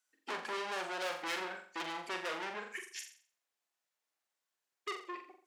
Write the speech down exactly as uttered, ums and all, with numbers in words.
Yo tuve una sola pierna, tenía que caminar.